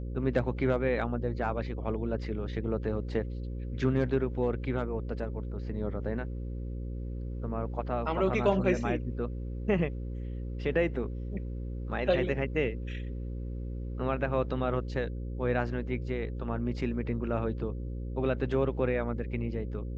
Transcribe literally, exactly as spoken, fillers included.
তুমি দেখো কিভাবে আমাদের যে আবাসিক হলগুলা ছিল সেগুলোতে হচ্ছে জুনিয়রদের উপর কিভাবে অত্যাচার করতো সিনিয়ররা, তাই না? তোমার কথা আমরাও কথা কি না কম শুনলে খাইছি? মায়ের দিত। সেটাই তো, মায়ের খাইতে তাইলে খাইতে তোমার দেখো তোমার হচ্ছে ওই রাজনৈতিক যে তোমার মিছিল মিটিং গুলা হইতো, ওগুলাতে জোর করে আমাদেরকে নিয়ে যাইতো।